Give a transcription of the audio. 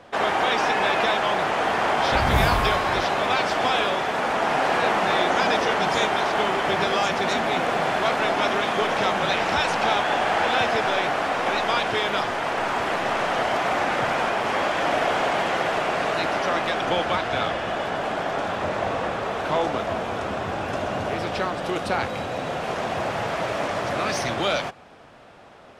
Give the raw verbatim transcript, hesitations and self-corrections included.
We're basing their game on shutting out the opposition. Well, that's failed. And the manager of the team that scored would be delighted. He'd be wondering whether it would come. Well, it has come belatedly, and it might be enough. Need to try and get the ball back now. Coleman. Here's a chance to attack. It's nicely worked.